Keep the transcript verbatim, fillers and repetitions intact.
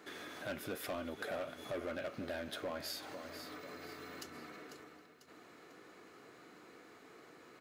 And for the final cut, I run it up and down twice.